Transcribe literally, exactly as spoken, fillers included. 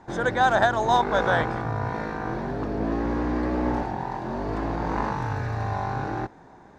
Should have got ahead of Lump, I think.